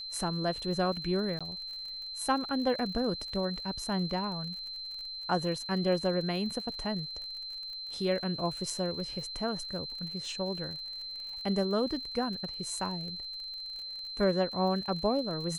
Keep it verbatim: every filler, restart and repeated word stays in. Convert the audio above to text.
Some left without burial, some under a boat turned upside down, others under the remains of a tent. Here an officer with his telescope on his shoulder and a loaded gun at his side. Further on, a boiler with